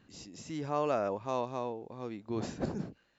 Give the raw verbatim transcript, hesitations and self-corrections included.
see see how lah how how how it goes